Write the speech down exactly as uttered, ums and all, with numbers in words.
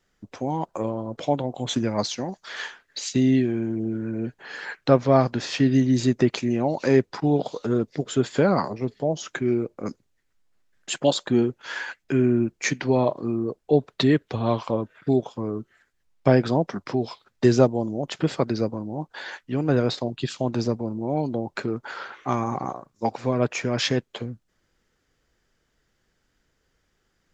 point à prendre en considération, c'est euh, d'avoir de fidéliser tes clients. Et pour, euh, pour ce faire, je pense que, euh, je pense que euh, tu dois euh, opter par, euh, pour, euh, par exemple, pour des abonnements. Tu peux faire des abonnements. Il y en a des restaurants qui font des abonnements. Donc, euh, à- donc voilà, tu achètes.